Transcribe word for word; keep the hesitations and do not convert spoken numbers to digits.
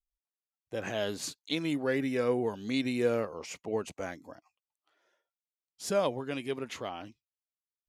that has any radio or media or sports background. So we're going to give it a try.